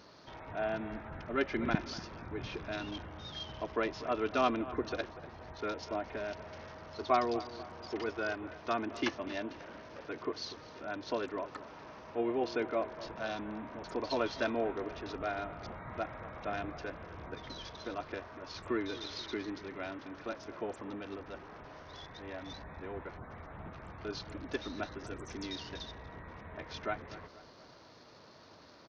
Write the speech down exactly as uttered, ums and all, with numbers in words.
um, a rotary mast which um, operates either a diamond cutter, so it's like a, it's a barrel but with um, diamond teeth on the end that cuts um, solid rock. Or we've also got um, what's called a hollow stem auger, which is about that diameter, that's a bit like a, a screw that just screws into the ground and collects the core from the middle of the, the, um, the auger. There's different methods that we can use to extract